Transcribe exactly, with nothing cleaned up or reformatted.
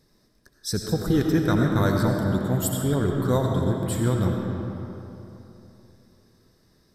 Cette propriété permet par exemple de construire le corps de rupture d'un